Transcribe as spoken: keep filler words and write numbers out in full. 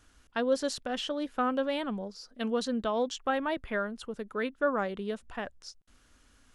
I was especially fond of animals, and was indulged by my parents with a great variety of pets.